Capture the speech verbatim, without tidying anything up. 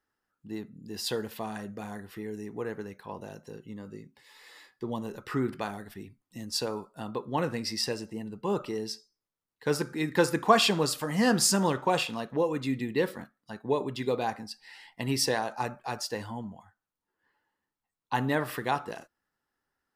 the the certified biography, or the whatever they call that, the you know the the one that approved biography. And so, um, but one of the things he says at the end of the book is, because the because the question was for him, similar question, like, what would you do different? Like, what would you go back and and he said, I'd, I'd stay home more. I never forgot that.